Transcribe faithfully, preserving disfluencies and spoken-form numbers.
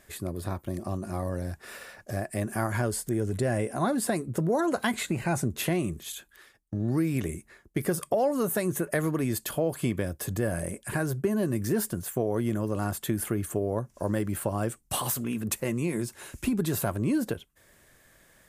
that was happening on our uh, uh, in our house the other day. And I was saying the world actually hasn't changed, really, because all of the things that everybody is talking about today has been in existence for, you know, the last two, three, four, or maybe five, possibly even ten years. People just haven't used it.